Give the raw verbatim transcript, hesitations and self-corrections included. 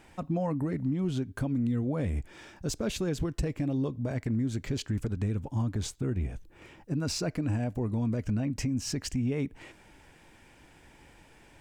More great music coming your way, especially as we're taking a look back in music history for the date of August thirtieth. In the second half, we're going back to nineteen sixty-eight.